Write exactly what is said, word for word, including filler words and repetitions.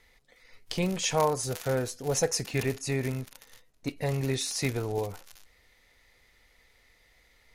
King Charles the First was executed during the English Civil War.